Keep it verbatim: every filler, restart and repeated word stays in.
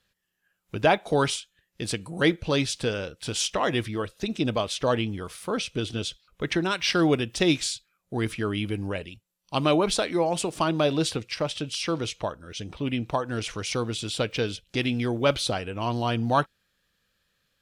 With that course, it's a great place to, to start if you're thinking about starting your first business, but you're not sure what it takes or if you're even ready. On my website, you'll also find my list of trusted service partners, including partners for services such as getting your website and online marketing